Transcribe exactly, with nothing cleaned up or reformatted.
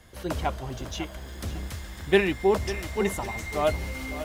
संख्या पहुंची bureau report Odisha Bhaskar.